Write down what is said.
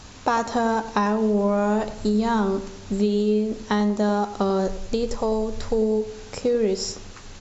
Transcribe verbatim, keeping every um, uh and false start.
but I was young then and a little too curious.